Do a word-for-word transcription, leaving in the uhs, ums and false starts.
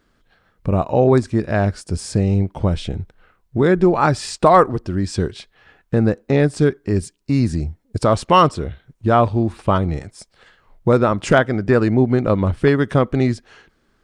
But I always get asked the same question. Where do I start with the research? And the answer is easy. It's our sponsor, Yahoo Finance. Whether I'm tracking the daily movement of my favorite companies,